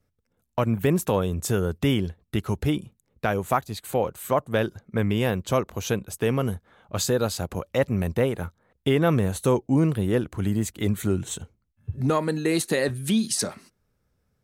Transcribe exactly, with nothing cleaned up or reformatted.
Og den venstreorienterede del, D K P, der jo faktisk får et flot valg med mere end tolv procent af stemmerne og sætter sig på atten mandater, ender med at stå uden reel politisk indflydelse. Når man læste aviser,